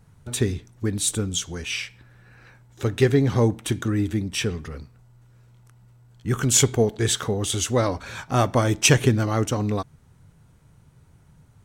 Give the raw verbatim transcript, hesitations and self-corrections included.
Winston's wish for giving hope to grieving children. You can support this cause as well uh, by checking them out online.